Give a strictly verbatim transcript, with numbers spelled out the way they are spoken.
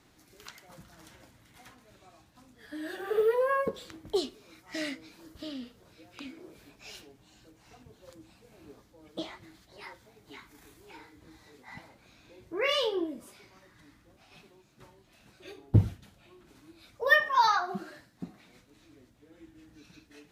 Rings.